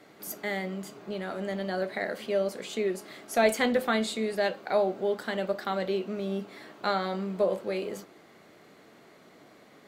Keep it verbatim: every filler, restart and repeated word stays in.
and, you know, and then another pair of heels or shoes. So I tend to find shoes that oh, will kind of accommodate me um, both ways.